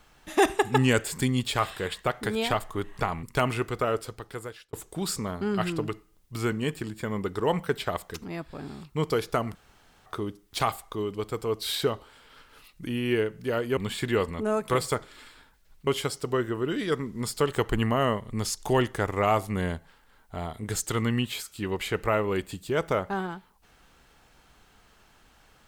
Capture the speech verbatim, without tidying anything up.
Нет, ты не чавкаешь так, как Нет. чавкают там. Там же пытаются показать, что вкусно, угу. а чтобы заметили, тебе надо громко чавкать. Я понял. Ну, то есть там чавкают, чавкают, вот это вот все. И я, я ну, серьезно, ну, просто вот сейчас с тобой говорю, и я настолько понимаю, насколько разные а, гастрономические вообще правила этикета. Ага.